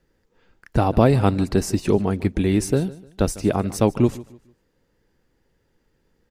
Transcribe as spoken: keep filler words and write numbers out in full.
Dabei handelt es sich um ein Gebläse, das die Ansaugluft